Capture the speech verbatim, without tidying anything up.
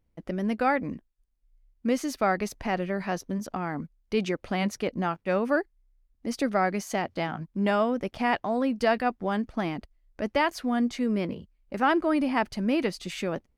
Met them in the garden. Missus Vargas patted her husband's arm. Did your plants get knocked over? Mister Vargas sat down. No, the cat only dug up one plant, but that's one too many. If I'm going to have tomatoes to show at the